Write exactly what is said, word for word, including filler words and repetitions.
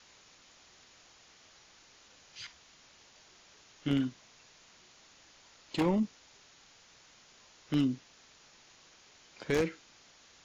हम्म क्यों? हम्म फिर